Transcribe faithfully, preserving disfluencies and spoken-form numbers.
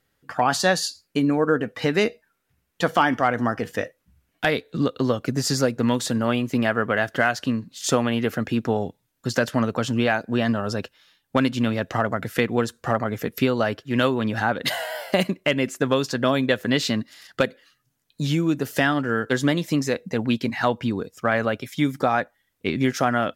process in order to pivot to find product market fit. I look, this is like the most annoying thing ever, but after asking so many different people, because that's one of the questions we we end on, I was like, when did you know you had product market fit? What does product market fit feel like? You know when you have it. and, and it's the most annoying definition. But you, the founder, there's many things that, that we can help you with, right? Like if you've got, if you're trying to